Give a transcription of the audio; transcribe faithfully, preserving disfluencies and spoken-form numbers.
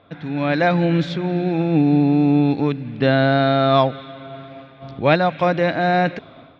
ولهم سوء الدار ولقد آتَيْنَا